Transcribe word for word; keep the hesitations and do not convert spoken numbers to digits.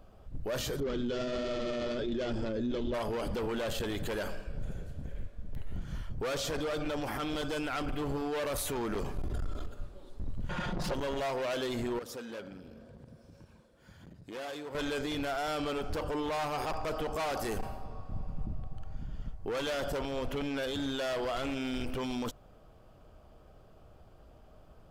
وأشهد أن لا إله إلا الله وحده لا شريك له، وأشهد أن محمدًا عبده ورسوله صلى الله عليه وسلم. يا أيها الذين آمنوا اتقوا الله حق تقاته ولا تموتن إلا وأنتم مسلمون.